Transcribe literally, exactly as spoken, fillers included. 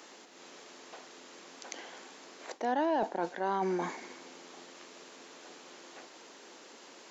Вторая программа.